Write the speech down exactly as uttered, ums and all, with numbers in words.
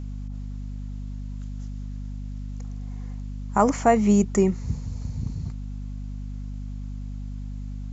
алфавиты